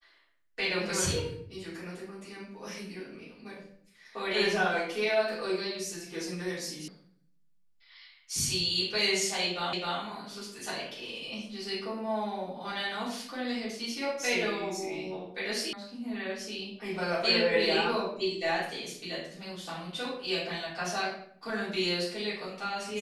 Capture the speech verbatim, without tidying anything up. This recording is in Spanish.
Pero pues No, sí, y yo que no tengo tiempo, ay Dios mío, bueno. por Pero eso. ¿sabe qué? Haga- Oiga, y usted sigue haciendo ejercicio. Sí, pues ahí va- ahí vamos. Usted sabe que yo soy como on and off con el ejercicio, Sí, sí. pero, pero sí, es que en general sí. Ay, vaga, Y pero lo que le debería. digo, Pilates, Pilates me gusta mucho y acá en la casa con los videos que le he contado así